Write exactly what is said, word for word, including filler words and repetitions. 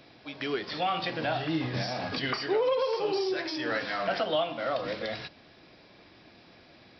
We do it. You want to check it out? Jeez. Yeah. Dude, you're so sexy right now. That's man. a long barrel right there.